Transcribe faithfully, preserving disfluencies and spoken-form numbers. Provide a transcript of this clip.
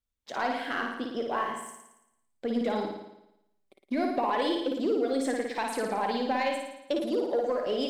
I have to eat less, but you don't. Your body, if you really start to trust your body, you guys, if you overate